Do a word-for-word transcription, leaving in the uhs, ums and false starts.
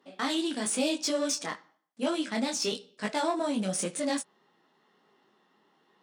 愛理が成長した。良い話、片思いの切なさ。